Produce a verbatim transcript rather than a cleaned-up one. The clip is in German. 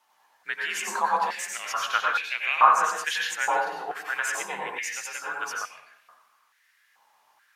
Mit diesen Kompetenzen ausgestattet erwarb er sich zwischenzeitlich den Ruf eines Innenministers der Bundesbank.